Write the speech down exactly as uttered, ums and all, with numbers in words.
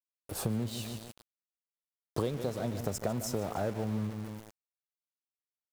für mich bringt das eigentlich das ganze Album